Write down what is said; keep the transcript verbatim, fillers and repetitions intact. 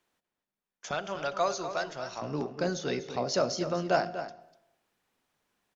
传统的高速帆船航路跟随咆哮西风带